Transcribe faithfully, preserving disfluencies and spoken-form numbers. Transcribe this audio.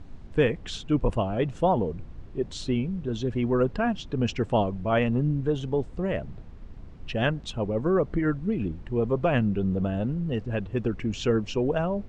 Fix, stupefied, followed. It seemed as if he were attached to Mister Fogg by an invisible thread. Chance, however, appeared really to have abandoned the man it had hitherto served so well,